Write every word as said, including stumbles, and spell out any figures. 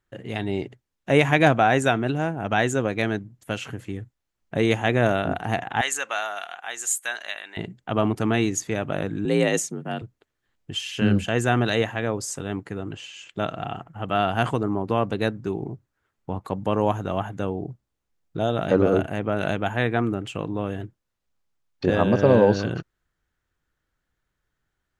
يعني اي حاجه هبقى عايز اعملها هبقى عايز ابقى جامد فشخ فيها. اي حاجه ه- عايز ابقى عايز است... يعني ابقى متميز فيها، ابقى ليا اسم فعلا. مش مم. مش عايز اعمل اي حاجه والسلام كده، مش لا هبقى هاخد الموضوع بجد و... وهكبره واحده واحده و... لا لا، حلو قوي. هيبقى هيبقى هيبقى حاجه جامده ان شاء الله يعني. عامة انا واثق. أه...